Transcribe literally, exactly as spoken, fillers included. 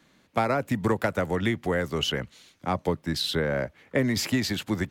παρά την προκαταβολή που έδωσε από τις ενισχύσεις που